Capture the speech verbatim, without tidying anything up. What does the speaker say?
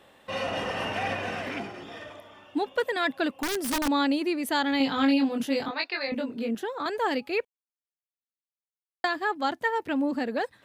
முப்பது நாட்களுக்குள் ஜூமா நீதி விசாரணை ஆணையம் ஒன்றை அமைக்க வேண்டும் என்று அந்த அறிக்கை வர்த்தக பிரமுகர்கள்